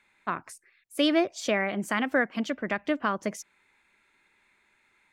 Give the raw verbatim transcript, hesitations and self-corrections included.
Box. Save it, share it, and sign up for a pinch of productive politics